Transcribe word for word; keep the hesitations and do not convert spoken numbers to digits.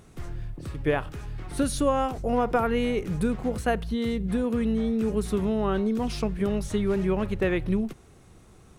Super. Ce soir, on va parler de course à pied, de running. Nous recevons un immense champion, c'est Yoann Durand qui est avec nous.